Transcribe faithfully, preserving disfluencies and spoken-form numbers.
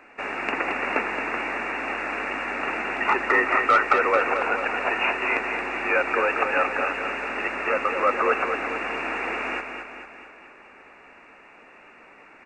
десять пять ноль первая семьдесят четыре, девятая семерка, тридцать пять двадцать восемь.